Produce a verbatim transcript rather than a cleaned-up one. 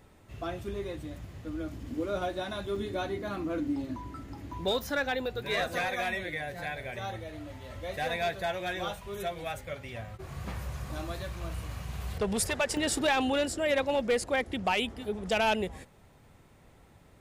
पानी चले गए थे तो बोलो हरजाना जो भी गाड़ी का हम भर दिए। बहुत सारा गाड़ी में तो गया, चार गाड़ी में गया, चार गाड़ी चार गाड़ी में गया, चार चारों गाड़ी सब वाश कर दिया है। তো বুঝতে পারছেন যে শুধু অ্যাম্বুলেন্স নয়, এরকমও বেশ কয়েকটি বাইক যারা